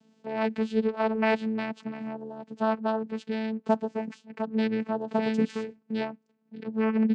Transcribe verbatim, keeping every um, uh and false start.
I guess you do have imagine match, and I have a lot to talk about this game. Couple things, couple maybe a couple couple two three, yeah.